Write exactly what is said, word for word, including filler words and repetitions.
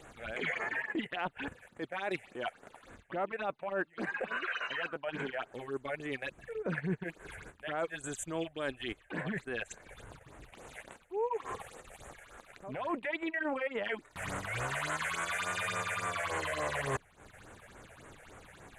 Right. Yeah. Hey, Patty. Yeah. Grab me that part. I got the bungee. Yeah. Oh, we're bungeeing it. That is a snow bungee. Watch this. Woo. No digging your way out.